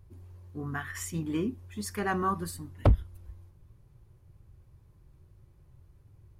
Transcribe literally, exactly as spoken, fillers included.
Omar-Sy l'est jusqu'à la mort de son père.